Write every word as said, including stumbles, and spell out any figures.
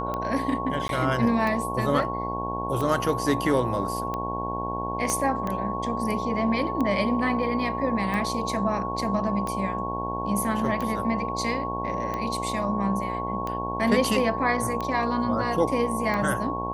Ya şahane. O üniversitede. zaman o zaman çok zeki olmalısın. Estağfurullah. Çok zeki demeyelim de elimden geleni yapıyorum yani her şey çaba çabada bitiyor. İnsan Çok hareket güzel. etmedikçe e, hiçbir şey olmaz yani. Ben de işte Peki, yapay zeka Aa, alanında çok tez heh, yazdım.